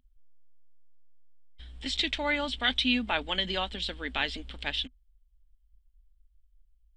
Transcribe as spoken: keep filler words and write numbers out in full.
This tutorial is brought to you by one of the authors of Revising Professional.